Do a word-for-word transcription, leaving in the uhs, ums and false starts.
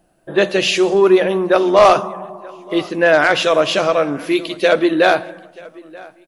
عدة الشهور عند الله اثنا عشر شهرا في كتاب الله